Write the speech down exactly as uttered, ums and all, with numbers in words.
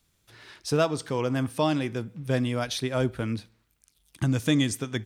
So that was cool. And then finally the venue actually opened. And the thing is that the